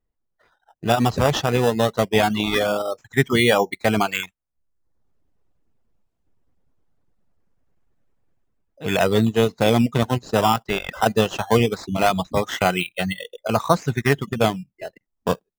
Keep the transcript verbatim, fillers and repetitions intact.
لا، ما اتفرجش عليه والله. طب يعني آه، فكرته ايه او بيتكلم عن ايه؟ الافنجرز تقريبا، ممكن اكون سمعت حد رشحه لي، بس ما لا ما اتفرجش عليه يعني. لخص لي فكرته كده يعني،